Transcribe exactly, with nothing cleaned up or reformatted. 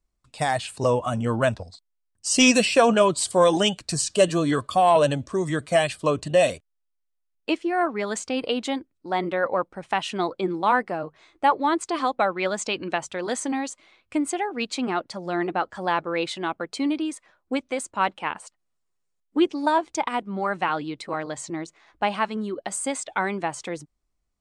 cash flow on your rentals. See the show notes for a link to schedule your call and improve your cash flow today. If you're a real estate agent, lender, or professional in Largo that wants to help our real estate investor listeners, consider reaching out to learn about collaboration opportunities with this podcast. We'd love to add more value to our listeners by having you assist our investors